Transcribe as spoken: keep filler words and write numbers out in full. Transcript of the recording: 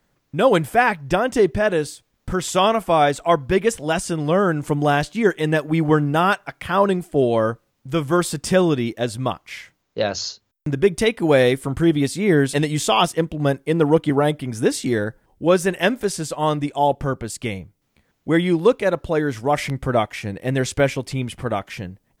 No, in fact, Dante Pettis personifies our biggest lesson learned from last year in that we were not accounting for the versatility as much. Yes. The big takeaway from previous years, and that you saw us implement in the rookie rankings this year, was an emphasis on the all-purpose game, where you look at a player's rushing production and their special teams production,